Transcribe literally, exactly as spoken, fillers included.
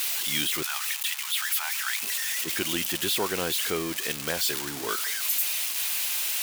Used without continuous refactoring, it could lead to disorganized code and massive rework.